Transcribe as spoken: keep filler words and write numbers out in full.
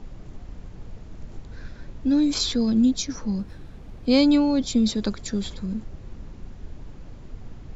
Ну и все, ничего. Я не очень все так чувствую.